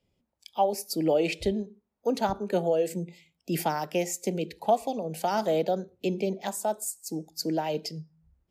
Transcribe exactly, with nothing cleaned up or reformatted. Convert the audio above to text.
auszuleuchten und haben geholfen, die Fahrgäste mit Koffern und Fahrrädern in den Ersatzzug zu leiten.